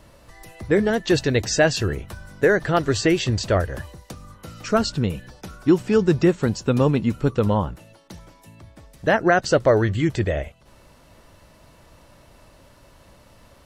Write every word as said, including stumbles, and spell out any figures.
They're not just an accessory, they're a conversation starter. Trust me, you'll feel the difference the moment you put them on. That wraps up our review today.